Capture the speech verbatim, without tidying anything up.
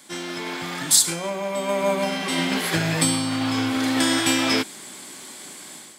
and slowly fade.